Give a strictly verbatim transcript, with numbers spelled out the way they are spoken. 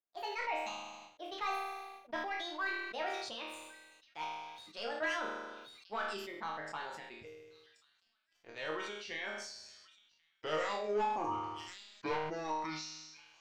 It's a numbers thing. It's because before game one, there was a chance that Jaylen Brown won Eastern Conference Finals M V P. And there was a chance that Al Horford, that Marcus